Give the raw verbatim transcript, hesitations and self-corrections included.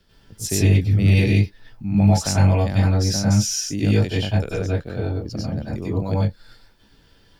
cég méri maxszám alapján a licensz díjat, és hát ezek bizony rendkívül komoly